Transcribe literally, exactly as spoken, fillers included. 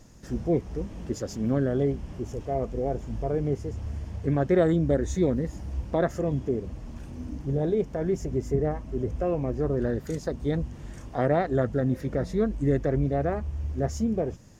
presupuesto que se asignó en la ley que se acaba de aprobar hace un par de meses en materia de inversiones para frontera. Y la ley establece que será el Estado Mayor de la Defensa quien hará la planificación y determinará las inversiones